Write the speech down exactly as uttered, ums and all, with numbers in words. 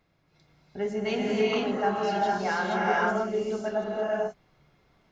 Presidente del Comitato Siciliano, Piano detto per la cooperazione.